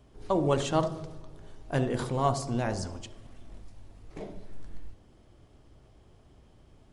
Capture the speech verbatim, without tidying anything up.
أول شرط الإخلاص لله عز وجل.